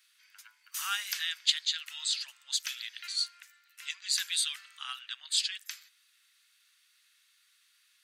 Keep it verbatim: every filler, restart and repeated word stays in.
I am Chanchal Bose from Mosby Linux. In this episode, I'll demonstrate